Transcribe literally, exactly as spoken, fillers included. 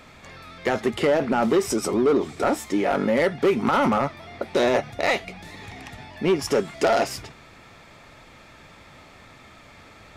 Got the cab. Now this is a little dusty on there. Big Mama. What the heck? Needs to dust.